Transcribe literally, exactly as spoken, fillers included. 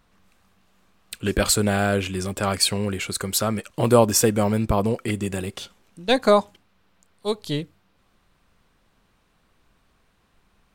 Les personnages, les interactions, les choses comme ça, mais en dehors des Cybermen, pardon, et des Daleks. D'accord. Ok.